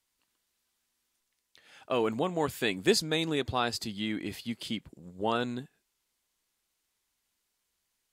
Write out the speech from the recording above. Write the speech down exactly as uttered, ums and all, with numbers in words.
Oh, and one more thing. This mainly applies to you if you keep one